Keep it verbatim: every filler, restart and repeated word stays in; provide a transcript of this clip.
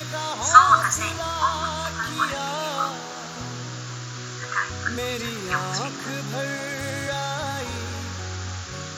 そうですね。मेरी आँख भर